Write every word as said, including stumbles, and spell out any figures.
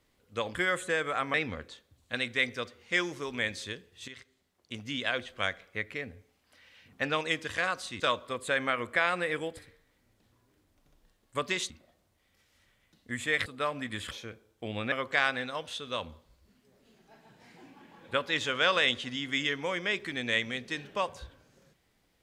de durf te hebben aan Meemert. En ik denk dat heel veel mensen zich in die uitspraak herkennen. En dan integratie. Dat, dat zijn Marokkanen in Rotterdam. Wat is die? U zegt dan die dus onder Marokkanen in Amsterdam. Dat is er wel eentje die we hier mooi mee kunnen nemen in het debat.